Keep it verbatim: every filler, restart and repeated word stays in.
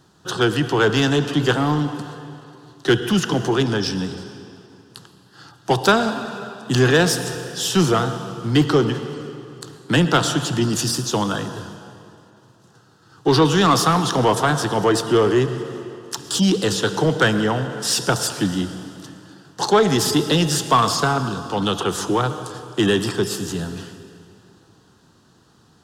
Notre vie pourrait bien être plus grande que tout ce qu'on pourrait imaginer. Pourtant, il reste souvent méconnu, même par ceux qui bénéficient de son aide. Aujourd'hui, ensemble, ce qu'on va faire, c'est qu'on va explorer qui est ce compagnon si particulier. Pourquoi il est si indispensable pour notre foi et la vie quotidienne.